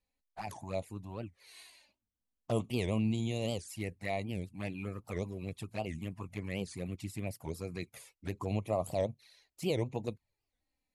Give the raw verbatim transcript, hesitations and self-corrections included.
a jugar fútbol. Aunque era un niño de siete años, me lo recuerdo con mucho cariño porque me decía muchísimas cosas de, de cómo trabajar. Sí, era un poco